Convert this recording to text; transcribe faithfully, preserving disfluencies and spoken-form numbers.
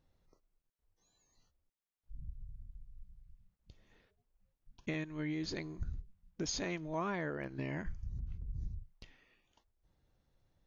And we're using the same wire in there.